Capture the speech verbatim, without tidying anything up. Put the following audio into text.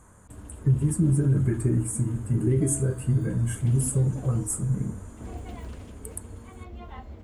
In diesem Sinne bitte ich Sie, die legislative Entschließung anzunehmen.